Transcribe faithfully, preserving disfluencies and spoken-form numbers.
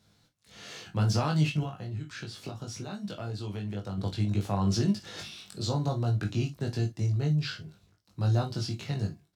Man sah nicht nur ein hübsches, flaches Land, also wenn wir dann dorthin gefahren sind, sondern man begegnete den Menschen. Man lernte sie kennen.